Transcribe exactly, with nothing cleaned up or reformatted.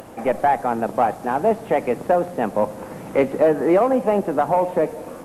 Get back on the bus. Now, this trick is so simple. It's uh, the only thing to the whole trick